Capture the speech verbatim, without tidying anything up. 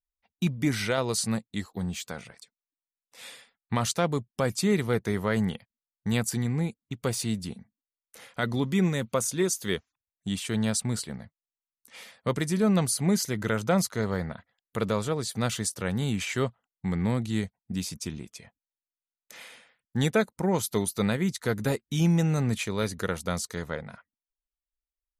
и безжалостно их уничтожать. Масштабы потерь в этой войне не оценены и по сей день, а глубинные последствия еще не осмыслены. В определенном смысле гражданская война продолжалась в нашей стране еще многие десятилетия. Не так просто установить, когда именно началась гражданская война.